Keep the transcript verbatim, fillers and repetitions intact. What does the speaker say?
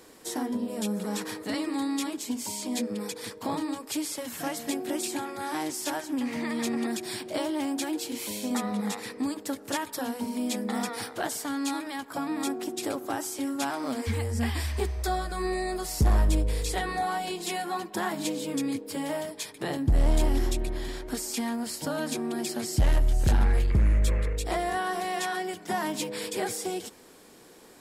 Saliva, vem mamãe te ensina como que cê faz pra impressionar essas meninas. Elegante e fina, muito pra tua vida. Passa na minha cama que teu passe valoriza. E todo mundo sabe, cê morre de vontade de me ter, bebê. Você é gostoso, mas só serve pra mim. É a realidade, eu sei que